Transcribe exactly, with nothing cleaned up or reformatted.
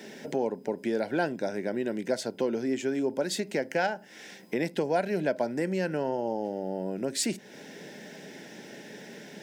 Por, por Piedras Blancas, de camino a mi casa todos los días, yo digo, parece que acá, en estos barrios, la pandemia no, no existe.